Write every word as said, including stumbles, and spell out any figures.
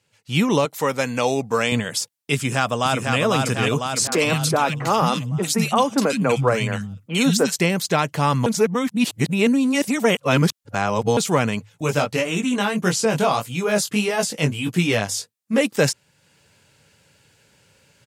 You look for the no-brainers. If you have a lot of mailing to do, Stamps dot com is the ultimate no-brainer. Use the Stamps dot com is running with up to eighty-nine percent off U S P S and U P S. Make the